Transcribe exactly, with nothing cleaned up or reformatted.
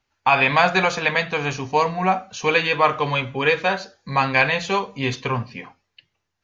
Además de los elementos de su fórmula, suele llevar como impurezas manganeso y estroncio.